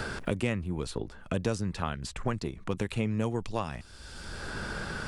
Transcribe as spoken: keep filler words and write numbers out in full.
Again he whistled, a dozen times, twenty, but there came no reply.